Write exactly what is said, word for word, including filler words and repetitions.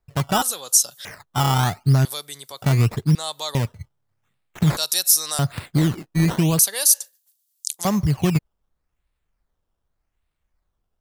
показываться, а на вебе не показывается, и наоборот. Соответственно, если у вас REST, вам приходит